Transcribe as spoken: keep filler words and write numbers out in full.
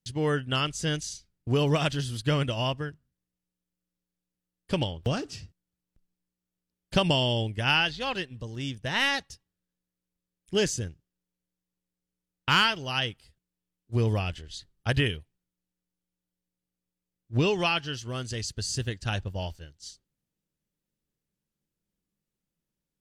board nonsense. Will Rogers was going to Auburn. Come on. What? Come on, guys. Y'all didn't believe that. Listen, I like Will Rogers. I do. Will Rogers runs a specific type of offense.